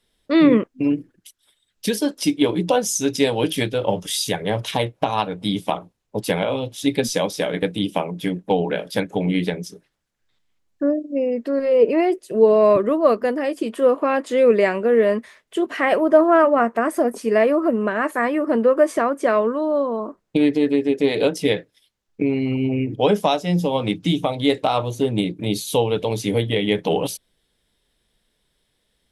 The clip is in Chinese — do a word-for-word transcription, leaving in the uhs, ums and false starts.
嗯嗯，就是其有一段时间，我觉得我不想要太大的地方，我想要是一个小小的一个地方就够了，像公寓这样子。对对，因为我如果跟他一起住的话，只有两个人住排屋的话，哇，打扫起来又很麻烦，又很多个小角落。对对对对对，而且，嗯，我会发现说，你地方越大，不是你你收的东西会越来越多。